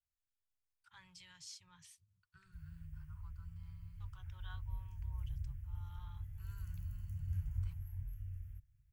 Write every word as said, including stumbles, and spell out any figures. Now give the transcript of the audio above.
感じはします。うんうん、なるほどね。とかドラゴンボールとか、うんうんうん、